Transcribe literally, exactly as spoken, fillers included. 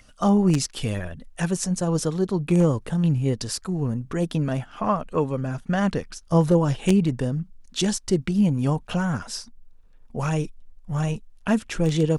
always cared, ever since I was a little girl, coming here to school and breaking my heart over mathematics, although I hated them, just to be in your class. Why, why, I've treasured a